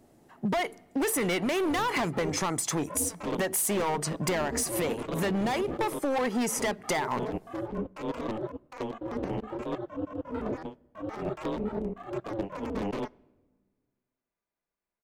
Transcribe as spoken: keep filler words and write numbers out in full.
But listen, it may not have been Trump's tweets that sealed Derek's fate. The night before he stepped down,